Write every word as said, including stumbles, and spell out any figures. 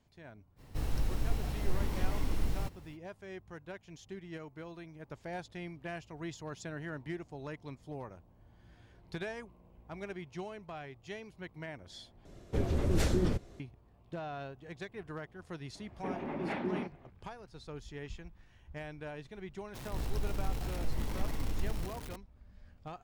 ten. We're coming to you right now from the top of the F A A Production Studio building at the Fast Team National Resource Center here in beautiful Lakeland, Florida. Today, I'm going to be joined by James McManus, uh, Executive Director for the Seaplane, Seaplane Pilots Association, and uh, he's going to be joining us, telling us a little bit about uh, some stuff. Jim, welcome. Uh,